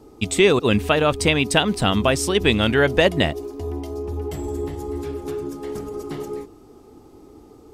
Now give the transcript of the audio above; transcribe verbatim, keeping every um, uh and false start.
two and fight off Tammy Tum Tum by sleeping under a bed net.